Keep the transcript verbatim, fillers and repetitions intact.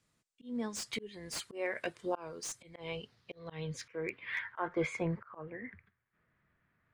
Female students wear a blouse and an inline skirt of the same color.